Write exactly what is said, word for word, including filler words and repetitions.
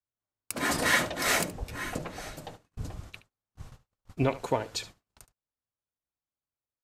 Not quite.